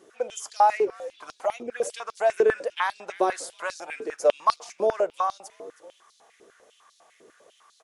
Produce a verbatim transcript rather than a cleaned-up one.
in the sky to the Prime Minister, the President and the Vice President. It's a much more advanced